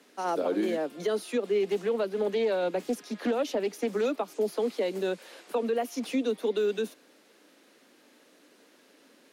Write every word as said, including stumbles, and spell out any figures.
À parler, euh, bien sûr des, des Bleus, on va se demander euh, bah, qu'est-ce qui cloche avec ces Bleus, parce qu'on sent qu'il y a une forme de lassitude autour de, de